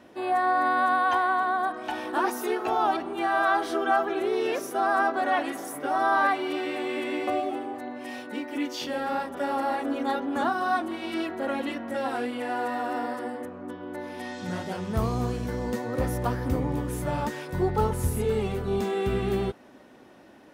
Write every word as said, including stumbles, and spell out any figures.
А сегодня журавли собрались в стаи, и кричат они над нами, пролетая. Надо мною распахнулся купол синий.